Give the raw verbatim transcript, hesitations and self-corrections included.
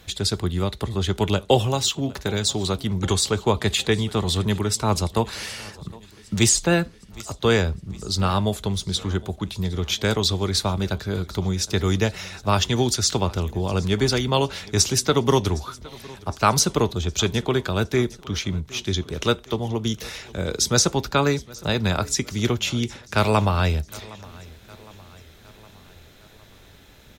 Můžete se podívat, protože podle ohlasů, které jsou zatím k doslechu a ke čtení, to rozhodně bude stát za to. Vy jste, a to je známo v tom smyslu, že pokud někdo čte rozhovory s vámi, tak k tomu jistě dojde, vášnivou cestovatelkou, ale mě by zajímalo, jestli jste dobrodruh. A ptám se proto, že před několika lety, tuším čtyři pět let to mohlo být, jsme se potkali na jedné akci k výročí Karla Maye.